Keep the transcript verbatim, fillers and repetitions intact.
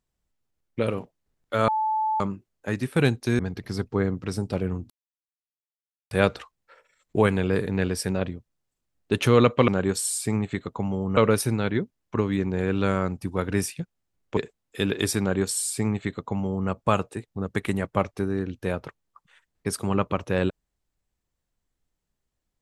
Claro. Ah, am, hay diferentes mente que se pueden presentar en un teatro o en el, en el escenario. De hecho, la palabra escenario significa como una palabra escenario, proviene de la antigua Grecia. El escenario significa como una parte, una pequeña parte del teatro, que es como la parte de